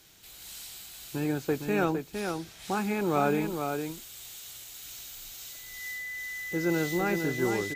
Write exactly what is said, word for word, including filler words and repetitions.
Now you're going to say, Tim, say, Tim my handwriting, my handwriting isn't as nice isn't as, as yours.